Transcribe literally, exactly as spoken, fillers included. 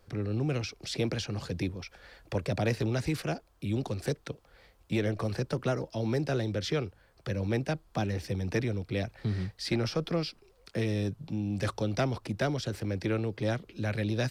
Pero los números siempre son objetivos, porque aparece una cifra y un concepto. Y en el concepto, claro, aumenta la inversión, pero aumenta para el cementerio nuclear. Uh-huh. Si nosotros eh, descontamos, quitamos el cementerio nuclear, la realidad